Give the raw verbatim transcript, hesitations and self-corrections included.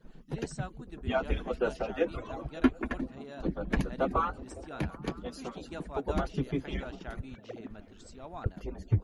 لێ ساکو دەبێت گەڕێک خورد هەیە هەرێمی کریستیانە پشتی گەفادار شیعەکەیدا شعبی جهێ مەترسیاوانە